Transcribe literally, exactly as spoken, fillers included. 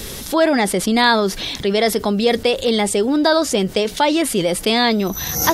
fueron asesinados. Rivera se convierte en la segunda docente fallecida este año.